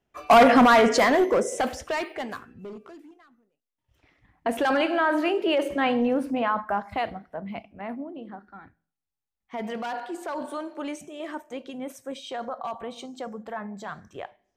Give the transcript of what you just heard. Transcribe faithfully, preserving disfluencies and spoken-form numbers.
और हमारे चैनल को सब्सक्राइब करना बिल्कुल भी ना भूलें। अस्सलाम वालेकुम नाज़रीन, टी एस नाइन न्यूज़ में आपका खैर मकदम है। मैं हूं नेहा खान। हैदराबाद की साउथ जोन पुलिस ने हफ्ते की निस्फ शब ऑपरेशन चबूतरा अंजाम दिया।